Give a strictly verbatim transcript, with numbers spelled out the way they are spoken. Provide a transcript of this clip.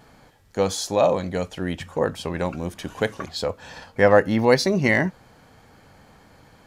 go slow and go through each chord so we don't move too quickly. So we have our E voicing here.